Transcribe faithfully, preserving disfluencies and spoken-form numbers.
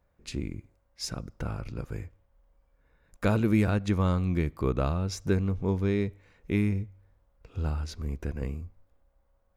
जी सब तार लवे। कल भी अज वांग एक उदास दिन होवे, ये लाजमी तो नहीं।